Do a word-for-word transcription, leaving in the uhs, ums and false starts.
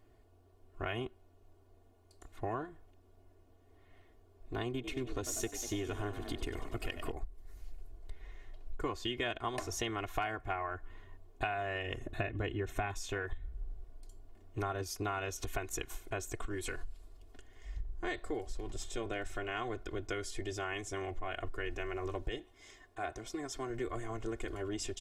right? four? ninety-two plus sixty is one hundred fifty-two. Okay, cool. Cool, so you got almost the same amount of firepower, uh, uh, but you're faster, not as not as defensive as the cruiser. All right, cool. So we'll just chill there for now with with those two designs, and we'll probably upgrade them in a little bit. Uh, there was something else I wanted to do. Oh yeah, I wanted to look at my research.